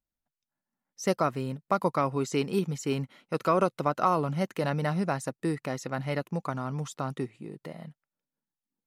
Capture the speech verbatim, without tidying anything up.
Sekaviin, pakokauhuisiin ihmisiin, jotka odottavat aallon hetkenä minä hyvänsä pyyhkäisevän heidät mukanaan mustaan tyhjyyteen.